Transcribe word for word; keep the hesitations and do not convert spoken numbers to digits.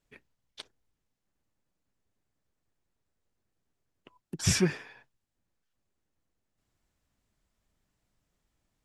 Se-